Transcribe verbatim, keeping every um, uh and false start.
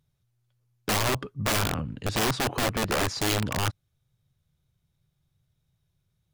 Bob Brown is also quoted as saying Austin